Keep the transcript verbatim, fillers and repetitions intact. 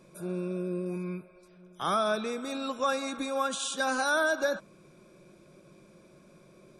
عالم الغيب والشهادة